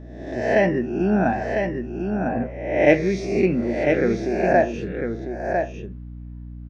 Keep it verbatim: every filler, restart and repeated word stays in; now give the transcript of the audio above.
send email, every single every exception, every exception.